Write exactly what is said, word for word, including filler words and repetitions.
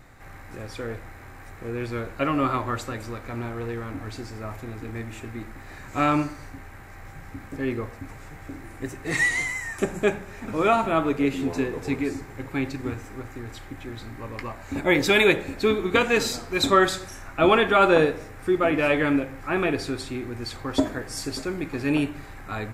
Yeah, sorry. Yeah, there's a. I don't know how horse legs look. I'm not really around horses as often as I maybe should be. Um, there you go. It's well, we all have an obligation to, to get acquainted with, with the Earth's creatures and blah blah blah. All right. So anyway, so we've got this this horse. I want to draw the free body diagram that I might associate with this horse cart system, because any uh,